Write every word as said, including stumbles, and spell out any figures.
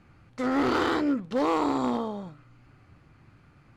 Grand Ball!